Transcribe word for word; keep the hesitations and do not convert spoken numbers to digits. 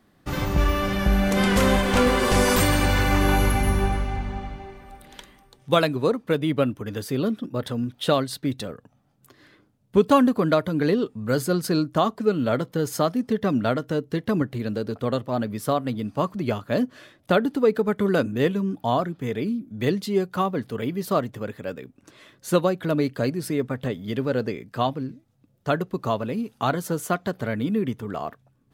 வழங்குவோர் பிரதீபன் புனிதசீலன் மற்றும் Charles Peter. புத்தாண்டு கொண்டாட்டங்களில் பிரசல்ஸில் தாக்குதல் நடத்த சதித்திட்டம் நடத்த திட்டமிட்டிருந்தது தொடர்பான விசாரணையின் பகுதியாக தடுத்து வைக்கப்பட்டுள்ள மேலும் ஆறு பேரை பெல்ஜிய காவல்துறை விசாரித்து வருகிறது. செவ்வாய்க்கிழமை கைது செய்யப்பட்ட இருவரது காவல் தடுப்பு காவலை அரச சட்டத்தரணி நீடித்துள்ளார்.